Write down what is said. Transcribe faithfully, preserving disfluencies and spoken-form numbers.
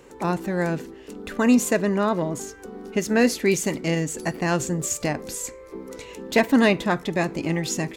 author of twenty-seven novels. His most recent is A Thousand Steps. Jeff and I talked about the intersection